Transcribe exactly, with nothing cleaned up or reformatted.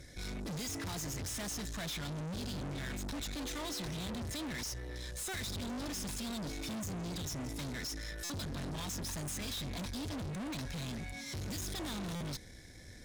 This causes excessive pressure on the median nerve, which controls your hand and fingers. First, you'll notice a feeling of pins and needles in the fingers, followed by loss of sensation and even a burning pain. This phenomenon is